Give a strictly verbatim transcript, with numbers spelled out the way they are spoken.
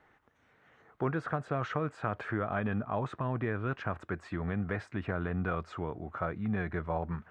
Bundeskanzler Scholz hat für einen Ausbau der Wirtschaftsbeziehungen westlicher Länder zur Ukraine geworben.